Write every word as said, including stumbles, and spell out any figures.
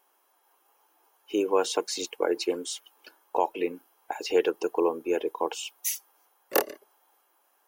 He was succeeded by James Coughlin as head of Columbia Records.